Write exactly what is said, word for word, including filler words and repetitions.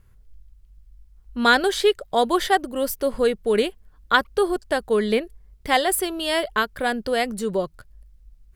মানসিক অবসাদগ্রস্ত হয়ে পড়ে আত্মহত্যা করলেন থ্যালাসেমিয়ায় আক্রান্ত এক যুবক